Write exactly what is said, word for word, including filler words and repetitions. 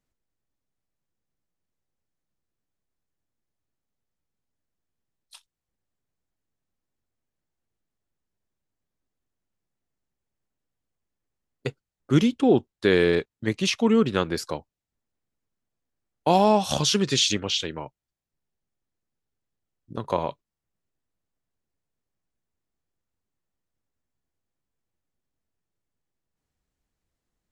え、ブリトーってメキシコ料理なんですか？ああー、初めて知りました、今。なんか、